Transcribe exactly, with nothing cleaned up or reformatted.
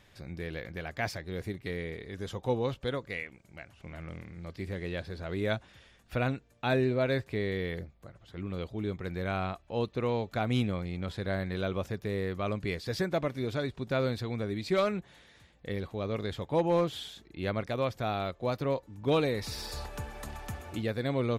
de, de la casa, quiero decir que es de Socobos, pero que, bueno, es una noticia que ya se sabía. Fran Álvarez, que, bueno, pues el uno de julio emprenderá otro camino y no será en el Albacete Balompié. sesenta partidos ha disputado en segunda división el jugador de Socobos y ha marcado hasta cuatro goles. Y ya tenemos los